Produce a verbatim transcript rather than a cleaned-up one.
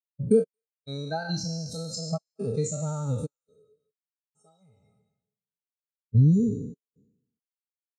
Tuyết đã đi săn săn săn bắn ở cây Sapa rồi. Ừ.